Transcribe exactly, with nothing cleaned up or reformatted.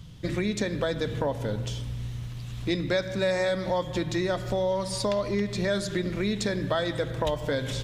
written by the prophet. In Bethlehem of Judea, for so it has been written by the prophet,